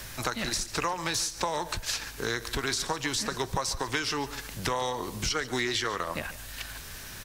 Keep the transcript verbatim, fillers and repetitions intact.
Taki Nie. stromy stok, który schodził z tego płaskowyżu do brzegu jeziora. Yeah.